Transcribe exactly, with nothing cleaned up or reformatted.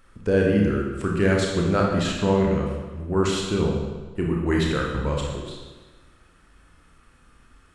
That either, for gas would not be strong enough, worse still, it would waste our combustibles.